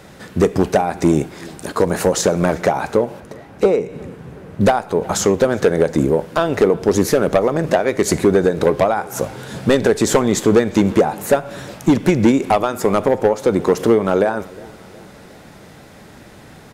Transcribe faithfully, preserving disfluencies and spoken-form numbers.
deputati come fosse al mercato, e, dato assolutamente negativo, anche l'opposizione parlamentare che si chiude dentro il palazzo. Mentre ci sono gli studenti in piazza, il P D avanza una proposta di costruire un'alleanza